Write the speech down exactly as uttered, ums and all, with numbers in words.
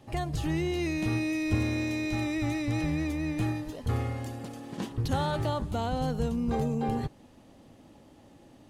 come true. Talk about the moon.